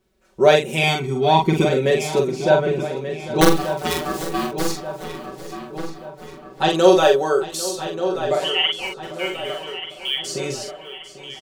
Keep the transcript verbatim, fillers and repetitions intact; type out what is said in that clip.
right hand who walketh in the midst of the seven golden. I know thy works. I know thy works. Sees